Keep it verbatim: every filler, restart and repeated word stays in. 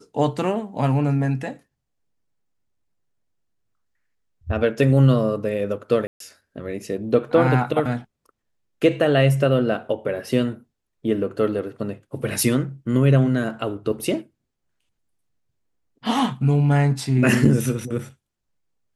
otro o alguno en mente? A ver, tengo uno de doctores. A ver, dice, doctor, Ah, a doctor, ver. ¿qué tal ha estado la operación? Y el doctor le responde, ¿operación? ¿No era una autopsia? ¡Ah! No manches.